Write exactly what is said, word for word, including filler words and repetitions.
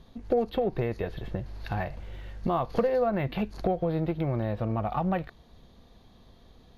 本超低ってやつですね。はい。まあこれはね結構個人的にもねそのまだあんまり